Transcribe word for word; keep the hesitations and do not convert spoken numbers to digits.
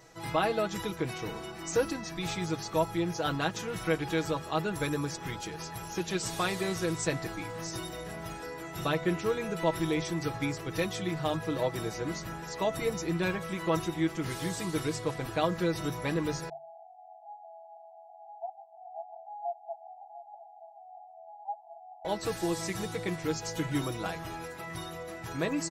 Biological control. Certain species of scorpions are natural predators of other venomous creatures, such as spiders and centipedes. By controlling the populations of these potentially harmful organisms, scorpions indirectly contribute to reducing the risk of encounters with venomous also pose significant risks to human life. Many